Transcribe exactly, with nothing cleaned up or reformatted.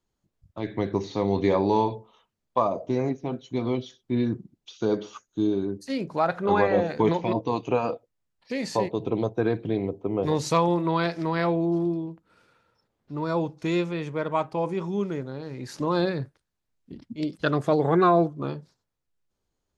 Ai, como é que ele se chama? O Diallo. Pá, tem ali certos jogadores que percebe-se que Sim, claro que não agora é. depois Não, não- falta outra, sim, sim. falta outra matéria-prima também. Não são, não é, não é o, não é o Tevez, Berbatov e Rooney, né? Isso não é. E já não falo Ronaldo, né?